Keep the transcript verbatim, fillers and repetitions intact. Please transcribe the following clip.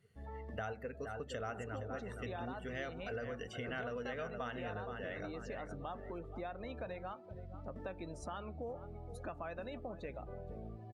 डालकर को उसको चला देना होगा, जिससे दूध जो है अलग हो जाए, छेना अलग हो जाएगा और पानी अलग हो जाएगा। ऐसे असबाब को इख्तियार नहीं करेगा तब तक इंसान को उसका फ़ायदा नहीं पहुँचेगा।